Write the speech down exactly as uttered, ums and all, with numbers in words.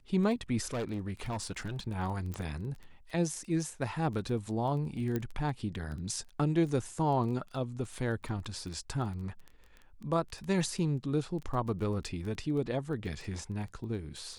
He might be slightly recalcitrant now and then, as is the habit of long-eared pachyderms under the thong of the fair countess's tongue, but there seemed little probability that he would ever get his neck loose.